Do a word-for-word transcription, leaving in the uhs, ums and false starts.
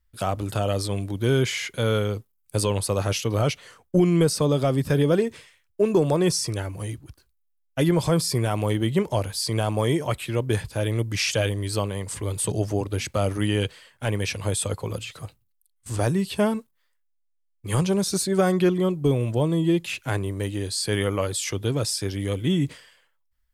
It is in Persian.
قبل تر از اون بودش هزار و نهصد و هشتاد و هشت اون مثال قوی تریه، ولی اون به عنوان سینمایی بود. اگه میخوایم سینمایی بگیم، آره سینمایی آکیرا بهترین و بیشترین میزان اینفلوئنس رو اووردش بر روی انیمیشن های سایکولوژیکال. ولی کن نیان جنسیس ایوانگلیون به عنوان یک انیمه سریالایز شده و سریالی